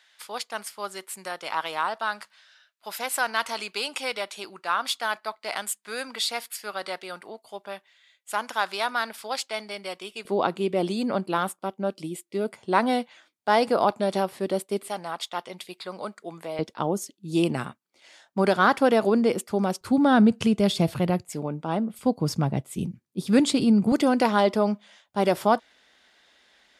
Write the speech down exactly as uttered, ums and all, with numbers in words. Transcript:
Vorstandsvorsitzender der Arealbank, Professor Nathalie Behnke der T U Darmstadt, Doktor Ernst Böhm, Geschäftsführer der B und O-Gruppe, Sandra Wehrmann, Vorständin der D G W A G Berlin und last but not least Dirk Lange, Beigeordneter für das Dezernat Stadtentwicklung und Umwelt aus Jena. Moderator der Runde ist Thomas Thumer, Mitglied der Chefredaktion beim Fokus Magazin. Ich wünsche Ihnen gute Unterhaltung bei der Fort